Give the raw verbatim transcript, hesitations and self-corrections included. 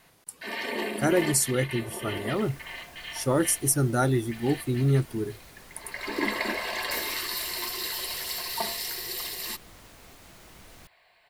Cara de suéter de flanela? Shorts e sandálias de golfe em miniatura.